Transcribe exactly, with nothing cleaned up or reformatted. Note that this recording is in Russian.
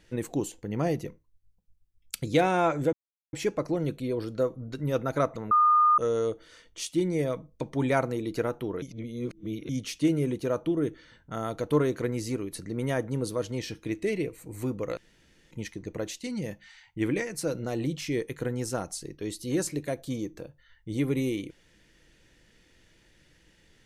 вкус, понимаете? Я вообще поклонник, я уже до, до, неоднократно э, чтения популярной литературы и, и, и чтения литературы, э, которая экранизируется. Для меня одним из важнейших критериев выбора книжки для прочтения является наличие экранизации. То есть, если какие-то евреи